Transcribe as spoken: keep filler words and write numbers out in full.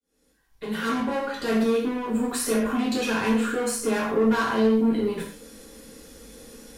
In Hamburg dagegen wuchs der politische Einfluss der Oberalten in den